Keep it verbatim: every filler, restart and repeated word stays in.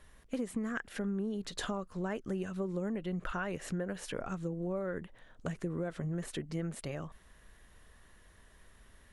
It is not for me to talk lightly of a learned and pious minister of the Word like the Reverend Mister Dimsdale.